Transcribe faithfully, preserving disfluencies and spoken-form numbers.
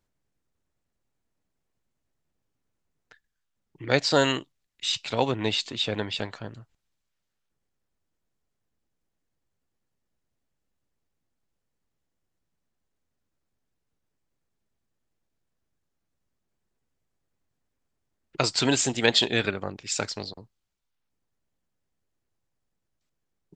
Um ehrlich zu sein, ich glaube nicht. Ich erinnere mich an keine. Also zumindest sind die Menschen irrelevant, ich sag's mal so.